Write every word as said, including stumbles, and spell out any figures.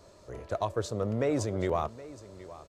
to offer some amazing new options.